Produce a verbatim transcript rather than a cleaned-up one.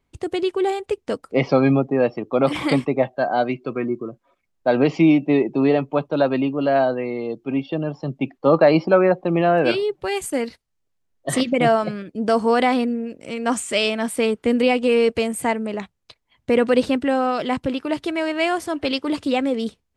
visto películas en TikTok. Eso mismo te iba a decir, conozco gente que hasta ha visto películas. Tal vez si te, te hubieran puesto la película de Prisoners en TikTok, ahí se la hubieras terminado de ver. Sí, puede ser. Sí, pero mm, dos horas en, en- no sé, no sé, tendría que pensármela. Pero, por ejemplo, las películas que me veo son películas que ya me vi.